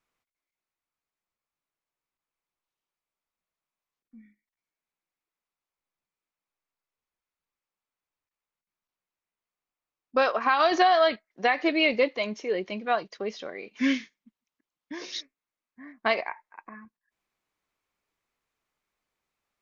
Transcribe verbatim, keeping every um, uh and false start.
But how is that like that could be a good thing too. Like think about like Toy Story. Like